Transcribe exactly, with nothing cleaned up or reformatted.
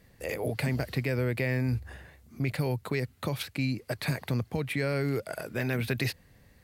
it all came back together again. Mikhail Kwiatkowski attacked on the Poggio. Uh, then there was the dis-